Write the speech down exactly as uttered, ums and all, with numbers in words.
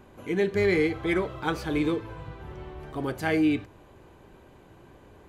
en el PvE, pero han salido, como estáis